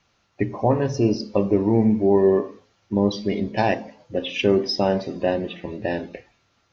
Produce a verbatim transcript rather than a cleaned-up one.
The cornices of the room were mostly intact, but showed signs of damage from damp.